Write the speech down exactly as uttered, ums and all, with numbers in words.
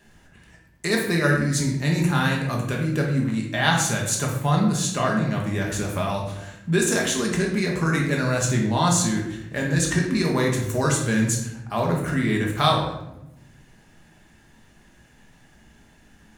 If they are using any kind of W W E assets to fund the starting of the X F L, this actually could be a pretty interesting lawsuit, and this could be a way to force Vince out of creative power.